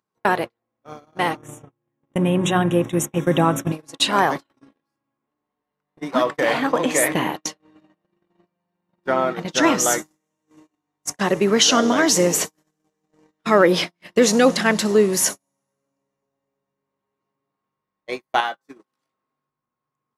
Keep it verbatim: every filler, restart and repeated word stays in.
Got it. Max. The name John gave to his paper dogs when he was a child. What okay, the hell okay. is that? John, An address. John, like... It's gotta be where Sean like... Mars is. Hurry. There's no time to lose. eight five two.